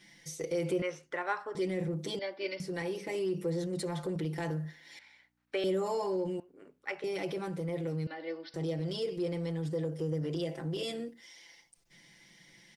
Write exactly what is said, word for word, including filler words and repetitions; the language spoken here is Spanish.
eh, tienes trabajo, tienes rutina, tienes una hija y pues es mucho más complicado. Pero mm, hay que, hay que mantenerlo. Mi madre gustaría venir, viene menos de lo que debería también.